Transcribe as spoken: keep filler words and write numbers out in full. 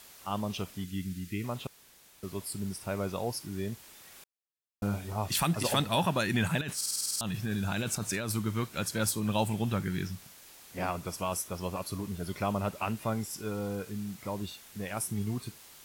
A-Mannschaft, die gegen die B-Mannschaft, so hat es zumindest teilweise ausgesehen. Äh, ja, ich fand, also ich auch, fand auch, aber in den Highlights gar nicht. In den Highlights hat es eher so gewirkt, als wäre es so ein Rauf und Runter gewesen. Ja, und das war's, das war's absolut nicht. Also klar, man hat anfangs, äh, in, glaube ich, in der ersten Minute